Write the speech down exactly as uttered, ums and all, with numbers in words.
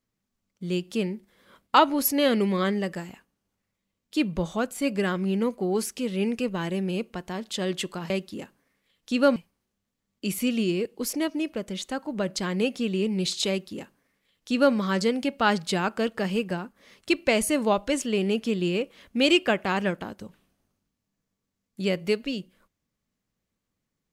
लेकिन अब उसने अनुमान लगाया कि बहुत से ग्रामीणों को उसके ऋण के बारे में पता चल चुका है किया कि वह, इसीलिए उसने अपनी प्रतिष्ठा को बचाने के लिए निश्चय किया कि वह महाजन के पास जाकर कहेगा कि पैसे वापस लेने के लिए मेरी कटार लौटा दो। यद्यपि